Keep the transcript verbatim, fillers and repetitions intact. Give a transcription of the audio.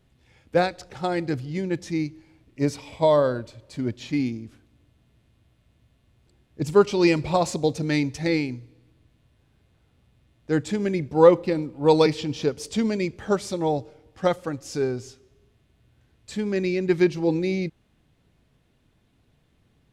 That kind of unity is hard to achieve. It's virtually impossible to maintain. There are too many broken relationships, too many personal preferences, too many individual needs.